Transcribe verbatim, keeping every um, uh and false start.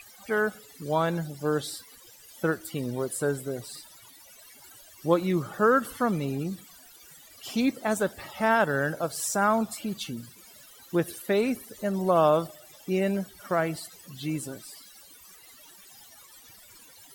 chapter one, verse thirteen, where it says this: "What you heard from me, keep as a pattern of sound teaching, with faith and love in Christ Jesus."